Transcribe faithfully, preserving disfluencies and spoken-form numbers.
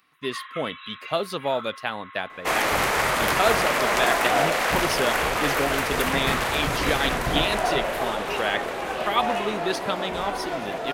this point, because of all the talent that they have, because of the fact that Nick Bosa is going to demand a gigantic contract, probably this coming offseason.